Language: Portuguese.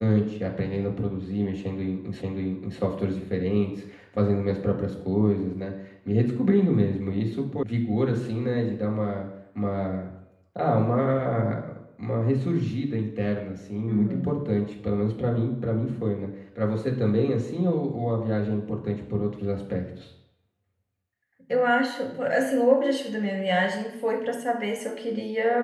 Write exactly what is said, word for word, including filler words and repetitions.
aprendendo a produzir, mexendo em, mexendo em, em softwares diferentes, fazendo minhas próprias coisas, né? Me redescobrindo mesmo. Isso, pô, vigor, assim, né? De dar uma, uma, ah, uma, uma ressurgida interna, assim, muito importante. Pelo menos para mim, para mim foi, né? Para você também, assim, ou, ou a viagem é importante por outros aspectos? Eu acho, assim, o objetivo da minha viagem foi para saber se eu queria